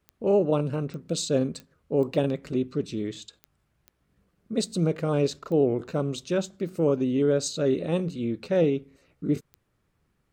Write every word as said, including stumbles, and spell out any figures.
or one hundred percent organically produced. Mister Mackay's call comes just before the U S A and U K